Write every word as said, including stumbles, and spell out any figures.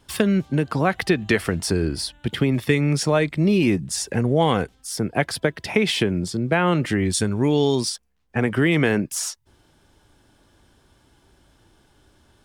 often neglected differences between things like needs and wants and expectations and boundaries and rules and agreements.